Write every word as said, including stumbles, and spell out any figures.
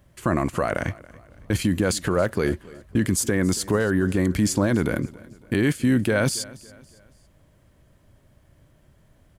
Friend on Friday. If you guess correctly, you can stay in the square your game piece landed in. If you guess